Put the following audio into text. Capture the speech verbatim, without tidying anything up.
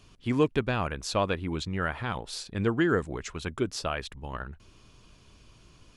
He looked about and saw that he was near a house, in the rear of which was a good-sized barn.